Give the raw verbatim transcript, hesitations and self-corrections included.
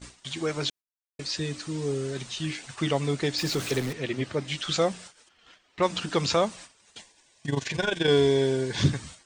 Je dis ouais vas-y K F C et tout, euh, elle kiffe. Du coup il l'emmenait au K F C sauf qu'elle aimait, elle aimait pas du tout ça. Plein de trucs comme ça. Et au final, euh...